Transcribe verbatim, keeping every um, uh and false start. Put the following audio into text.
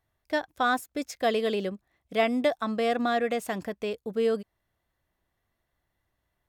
മിക്ക ഫാസ്റ്റ്പിച്ച് കളികളിലും രണ്ട് അമ്പയർമാരുടെ സംഘത്തെ ഉപയോഗി